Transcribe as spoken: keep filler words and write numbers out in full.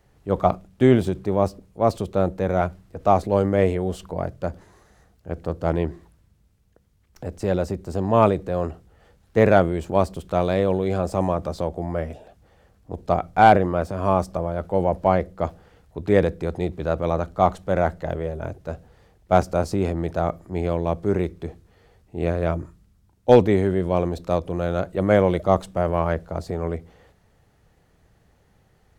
joka tylsytti vastustajan terää ja taas loi meihin uskoa, että, että, tota, niin, että siellä sitten sen maaliteon terävyys vastustajalle ei ollut ihan sama taso kuin meillä. Mutta äärimmäisen haastava ja kova paikka, kun tiedettiin, että niitä pitää pelata kaksi peräkkäin vielä, että päästään siihen, mitä, mihin ollaan pyritty. Ja, ja oltiin hyvin valmistautuneena ja meillä oli kaksi päivää aikaa. Siinä oli